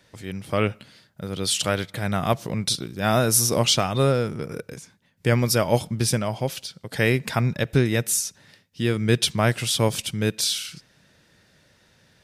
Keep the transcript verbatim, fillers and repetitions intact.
Auf jeden Fall. Also das streitet keiner ab. Und ja, es ist auch schade. Wir haben uns ja auch ein bisschen erhofft, okay, kann Apple jetzt hier mit Microsoft, mit